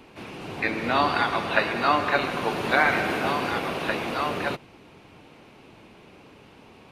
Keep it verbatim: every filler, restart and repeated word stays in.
انا اعطیناک الکوثر، انا اعطیناک